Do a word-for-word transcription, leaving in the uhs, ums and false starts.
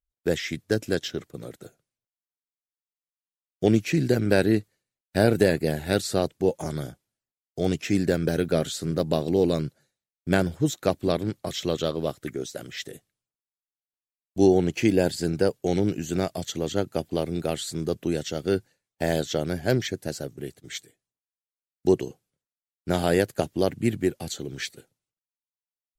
və şiddətlə çırpınırdı. on iki ildən bəri hər dəqiqə, hər saat bu anı, on iki ildən bəri qarşısında bağlı olan mənhuz qapıların açılacağı vaxtı gözləmişdi. Bu on iki il ərzində onun üzünə açılacaq qapıların qarşısında duyacağı həyəcanı həmişə təsəvvür etmişdi. Budur, nəhayət qapılar bir-bir açılmışdı.